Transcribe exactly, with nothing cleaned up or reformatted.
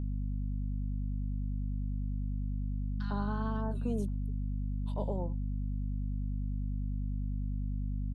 아 그 어어.